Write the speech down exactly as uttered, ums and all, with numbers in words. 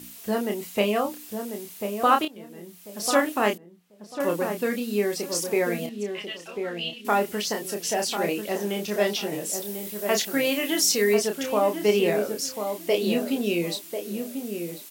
them and failed them and failed. Bobby Newman, a certified with thirty years experience, five percent success rate as an interventionist, has created a series of twelve videos that you can use